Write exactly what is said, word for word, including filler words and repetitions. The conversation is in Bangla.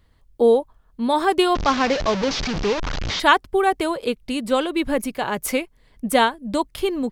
ও মহাদেও পাহাড়ে অবস্থিত সাতপুরাতেও একটি জলবিভাজিকা আছে, যা দক্ষিণমুখী।